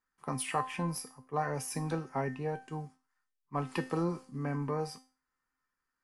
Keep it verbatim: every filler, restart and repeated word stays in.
constructions apply a single idea to multiple members